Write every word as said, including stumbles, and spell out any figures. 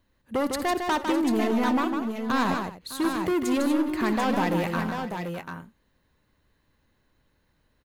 रोजगार पाती ᱧᱮᱞ ᱧᱟᱢᱟ ᱟᱨ ᱥᱩᱠᱛᱮ ᱡᱤᱭᱚᱱᱤᱧ ᱠᱷᱟᱸᱰᱟᱣ ᱫᱟᱲᱮᱭᱟᱜᱼᱟ।